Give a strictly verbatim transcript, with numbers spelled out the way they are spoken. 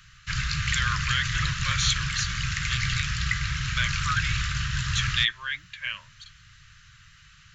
There are regular bus services linking McCurdy to neighboring towns.